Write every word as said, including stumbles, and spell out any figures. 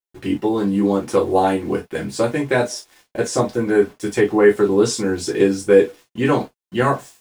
people and you want to align with them. So I think that's that's something to, to take away for the listeners, is that you don't you aren't